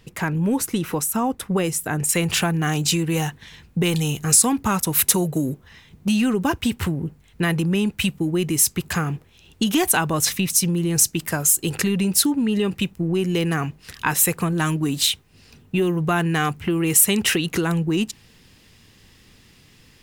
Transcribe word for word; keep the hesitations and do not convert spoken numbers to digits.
can mostly for southwest and central Nigeria, Benin, and some part of Togo. The Yoruba people, now the main people where they speak am. E get about fifty million speakers, including two million people wey learn am as second language. Yoruba na pluricentric language